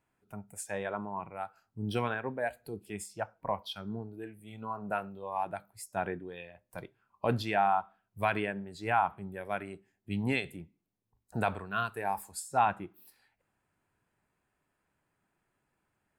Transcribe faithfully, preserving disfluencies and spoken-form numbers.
ottantasei alla Morra, un giovane Roberto che si approccia al mondo del vino andando ad acquistare due ettari. Oggi ha vari M G A, quindi ha vari vigneti, da Brunate a Fossati.